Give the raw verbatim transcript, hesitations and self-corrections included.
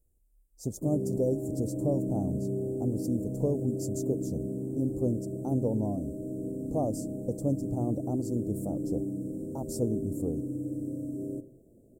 Subscribe today for just twelve pounds and receive a twelve-week subscription in print and online, plus a twenty pounds Amazon gift voucher, absolutely free.